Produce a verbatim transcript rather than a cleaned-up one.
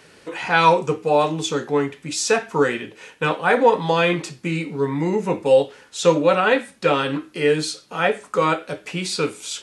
how the bottles are going to be separated. Now I want mine to be removable, so what I've done is I've got a piece of